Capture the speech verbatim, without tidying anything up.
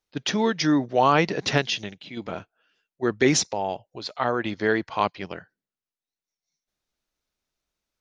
The tour drew wide attention in Cuba, where baseball was already very popular.